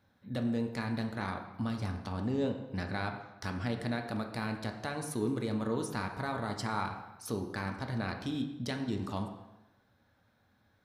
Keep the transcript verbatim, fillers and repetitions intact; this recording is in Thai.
ดำเนินการดังกล่าวมาอย่างต่อเนื่องนะครับทำให้คณะกรรมการจัดตั้งศูนย์เรียนรู้ศาสตร์พระราชาสู่การพัฒนาที่ยั่งยืนของ